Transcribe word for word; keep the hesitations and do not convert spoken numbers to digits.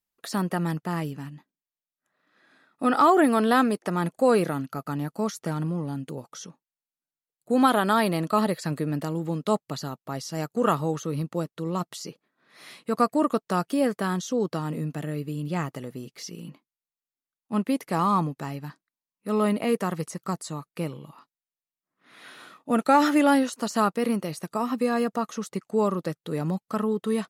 Jaksan tämän päivän. On auringon lämmittämän koiran kakan ja kostean mullan tuoksu. Kumara nainen kahdeksankymmentäluvun toppasaappaissa ja kurahousuihin puettu lapsi, joka kurkottaa kieltään suutaan ympäröiviin jäätelöviiksiin. On pitkä aamupäivä, jolloin ei tarvitse katsoa kelloa. On kahvila, josta saa perinteistä kahvia ja paksusti kuorutettuja mokkaruutuja,